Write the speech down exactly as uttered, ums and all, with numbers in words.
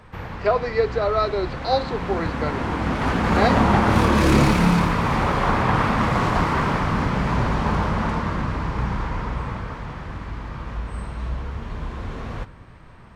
Tell the Yetzer Hara that it's also for his benefit. Okay?